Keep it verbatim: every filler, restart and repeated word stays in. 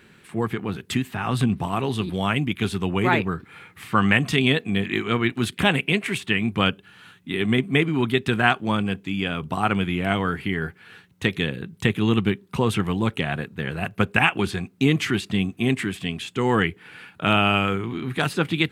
four, what was it, two thousand bottles of wine because of the way right. they were fermenting it. And it, it, it was kind of interesting, but yeah, maybe, maybe we'll get to that one at the uh, bottom of the hour here. Take a take a little bit closer of a look at it there. That, but that was an interesting, interesting story. Uh, we've got stuff to get